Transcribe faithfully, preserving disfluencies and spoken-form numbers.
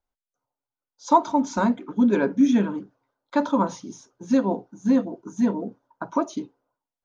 cent trente-cinq rue de la Bugellerie, quatre-vingt-six, zéro zéro zéro à Poitiers